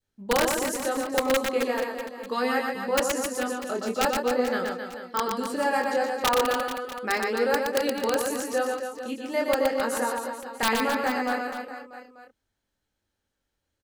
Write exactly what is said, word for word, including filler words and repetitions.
बस system पळोवंक गेल्यार गोंयांत बस सिस्टम अजिबात बरें ना. हांव दुसऱ्या राज्यांत पावलां, मँगलोराक तरी बस सिस्टम इतलें बरें आसा टायमा टायमार